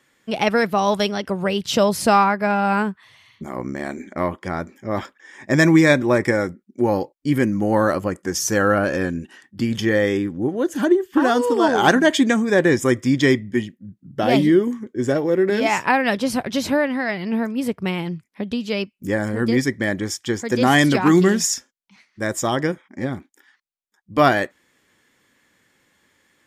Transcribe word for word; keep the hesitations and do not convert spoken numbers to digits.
ever evolving, like a Rachel saga. Oh man. Oh God. Oh. And then we had like a, well, even more of like the Sarah and D J. What's, how do you pronounce oh. the last? I don't actually know who that is. Like D J B- Bayou? Yeah. Is that what it is? Yeah. I don't know. Just, just her and her and her Music Man, her D J. Yeah. Her, her di- Music Man, just, just denying the jockey. rumors. That saga. Yeah. But